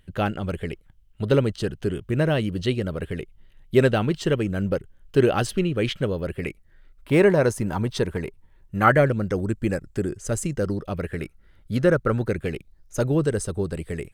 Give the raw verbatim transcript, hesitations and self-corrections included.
கான் அவர்களே, முதலமைச்சர் திரு பினராயி விஜயன் அவர்களே, எனது அமைச்சரவை நண்பர் திரு அஸ்வினி வைஷ்ணவ் அவர்களே, கேரள அரசின் அமைச்சர்களே, நாடாளுமன்ற உறுப்பினர் திரு சசி தரூர் அவர்களே, இதர பிரமுகர்களே, சகோதர சகோதரிகளே.